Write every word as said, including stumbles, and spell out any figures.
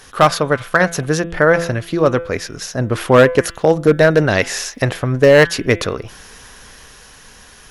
Cross over to France and visit Paris and a few other places, and before it gets cold, go down to Nice, and from there to Italy.